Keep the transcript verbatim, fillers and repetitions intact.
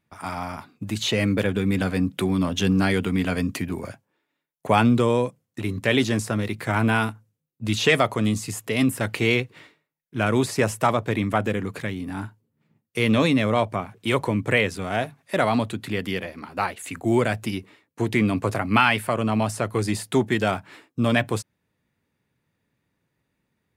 a dicembre duemilaventuno, gennaio duemilaventidue, quando l'intelligence americana diceva con insistenza che la Russia stava per invadere l'Ucraina, e noi in Europa, io compreso, eh, eravamo tutti lì a dire ma dai, figurati, Putin non potrà mai fare una mossa così stupida, non è possibile.